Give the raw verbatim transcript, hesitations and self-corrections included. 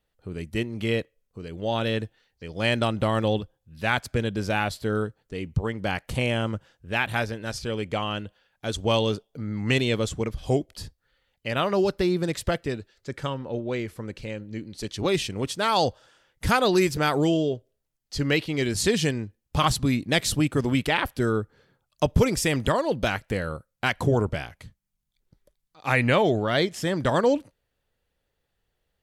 who they didn't get, who they wanted. They land on Darnold. That's been a disaster. They bring back Cam. That hasn't necessarily gone as well as many of us would have hoped. And I don't know what they even expected to come away from the Cam Newton situation, which now kind of leads Matt Rule to making a decision possibly next week or the week after of putting Sam Darnold back there at quarterback. I know, right? Sam Darnold?